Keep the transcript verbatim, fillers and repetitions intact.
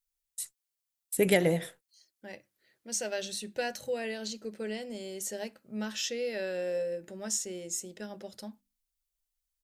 C'est galère. Ouais. Moi, ça va, je suis pas trop allergique au pollen et c'est vrai que marcher, euh, pour moi, c'est c'est hyper important.